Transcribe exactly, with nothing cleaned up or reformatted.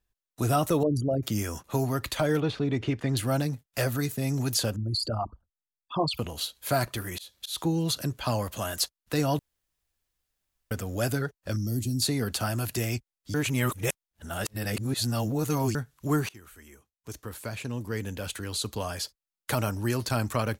Without the ones like you, who work tirelessly to keep things running, everything would suddenly stop. Hospitals, factories, schools, and power plants, they all... For the weather, emergency, or time of day, you're near... And I know we're here for you with professional-grade industrial supplies. Count on real-time product